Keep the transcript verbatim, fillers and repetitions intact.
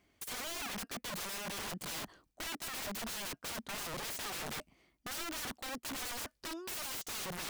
ಸ್ಥಳೀಯ ಬುಡಕಟ್ಟು ಜನಾಂಗಗಳ ಹತ್ರ ಕುಳಿತ ರಾಜ್ಯಗಳ ಕಲಿತು ಅವರೇ ಸಾಗಿದೆ. ನನಗೆ ಆ ಕುಳಿತುಗಳೆಲ್ಲ ತುಂಬಾ ಇಷ್ಟ ಆದ್ವು.